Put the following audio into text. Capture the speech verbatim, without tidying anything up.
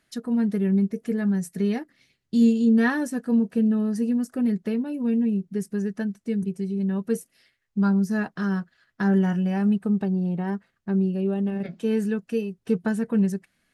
hecho como anteriormente que la maestría y, y nada, o sea, como que no seguimos con el tema y bueno, y después de tanto tiempito yo dije, no, pues vamos a, a, a hablarle a mi compañera, amiga Ivana, a ver qué es lo que, qué pasa con eso